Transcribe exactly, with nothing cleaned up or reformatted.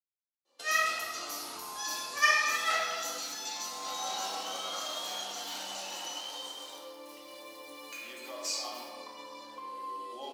You've got some